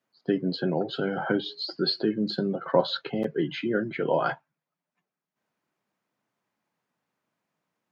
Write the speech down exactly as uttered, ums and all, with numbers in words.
Stevenson also hosts the Stevenson Lacrosse Camp each year in July.